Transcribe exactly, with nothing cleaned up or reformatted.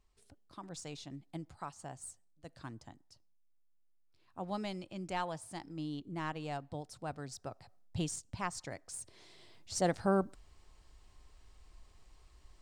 conversation and process the content. A woman in Dallas sent me Nadia Bolz-Weber's book, Pastrix. She said of her